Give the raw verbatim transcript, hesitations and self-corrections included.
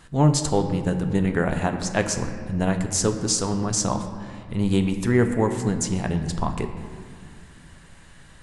Lawrence told me that the vinegar I had was excellent and that I could soak the stone myself, and he gave me three or four flints he had in his pocket.